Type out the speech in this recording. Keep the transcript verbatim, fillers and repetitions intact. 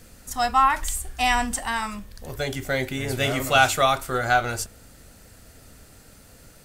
Toy Box, and um, well, thank you, Frankie, and thank you, Flash Rock, for having us.